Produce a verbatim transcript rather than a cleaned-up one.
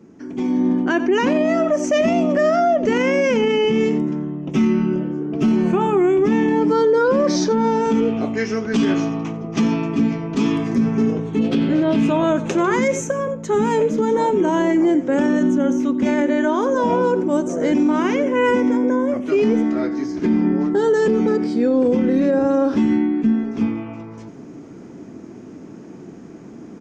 I play every single day for a revolution. A ty już wiesz. And so I try sometimes when I'm lying in bed just to get it all out what's in my head, and I feel a little peculiar.